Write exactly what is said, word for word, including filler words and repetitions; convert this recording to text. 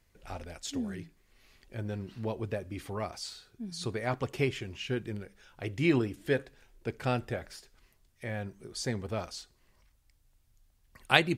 out of that story? Mm-hmm. And then what would that be for us? Mm-hmm. So the application should in, ideally fit the context, and same with us. I, de-